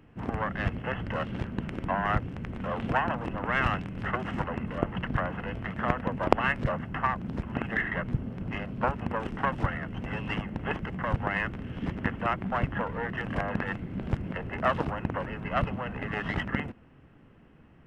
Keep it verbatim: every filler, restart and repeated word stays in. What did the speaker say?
And just uh, uh, wallowing around, truthfully, uh, Mister President, because of the lack of top leadership in both of those programs. In the VISTA program, it's not quite so urgent as in, in the other one, but in the other one, it is extremely